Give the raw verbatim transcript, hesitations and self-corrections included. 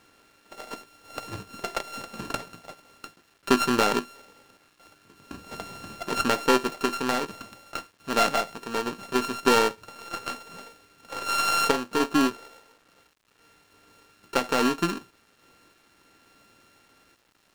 Tonight. It's my favorite for tonight that I have at the moment. This is the Sentoku Takayuki